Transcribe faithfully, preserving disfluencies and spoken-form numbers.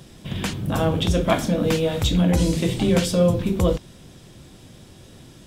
uh, which is approximately uh, two hundred fifty or so people